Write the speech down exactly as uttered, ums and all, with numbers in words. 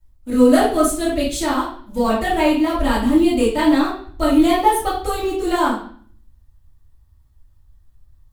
Roller कोस्टरपेक्षा water राईडला प्राधान्य देताना पहिल्यांदाच बघतोय मी तुला.